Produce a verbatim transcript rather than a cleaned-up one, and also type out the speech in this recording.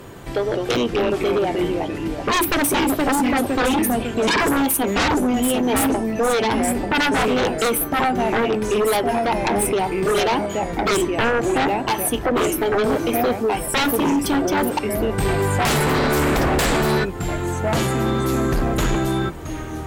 Esta sensación puede sacar bien estas fueras para darle esta la hacia afuera del ojo, así como están viendo. Esto es muy fácil, muchachas. Esto es muy fácil.